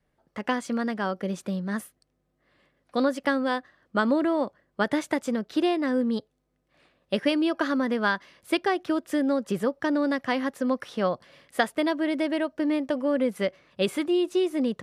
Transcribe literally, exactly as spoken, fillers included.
高橋真奈がお送りしています。この時間は守ろう私たちの綺麗な海。 エフエム 横浜では世界共通の持続可能な開発目標サステナブルデベロップメントゴールズ エスディージーズ に